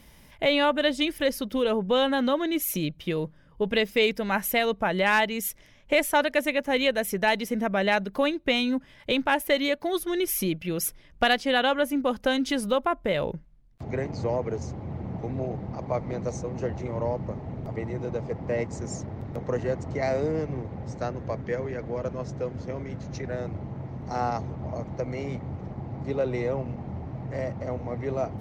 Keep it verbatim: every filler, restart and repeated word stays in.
em obras de infraestrutura urbana no município. O prefeito Marcelo Palhares ressalta que a Secretaria da Cidade tem trabalhado com empenho em parceria com os municípios para tirar obras importantes do papel. Grandes obras como a pavimentação do Jardim Europa, a Avenida da FETEXAS, é um projeto que há ano está no papel e agora nós estamos realmente tirando. A, a, também Vila Leão é, é uma vila